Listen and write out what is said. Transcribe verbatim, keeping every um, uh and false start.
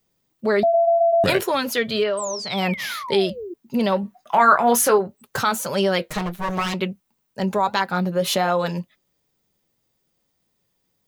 where right. influencer deals, and they, you know, are also constantly like kind of reminded and brought back onto the show. And